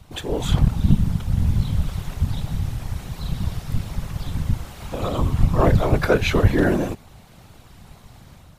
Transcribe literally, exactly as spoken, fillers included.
tools. Um, all right, I'm gonna cut it short here and then